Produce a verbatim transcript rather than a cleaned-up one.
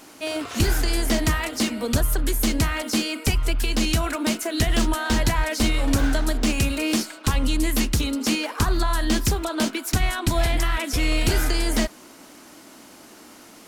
Yüzde yüz enerji, bu nasıl bir sinerji? Tek tek ediyorum haterlarıma alerji. Umurumda mı değil hiç hanginiz ikinci? Allah lütfu bana bitmeyen bu enerji. Yüzde yüz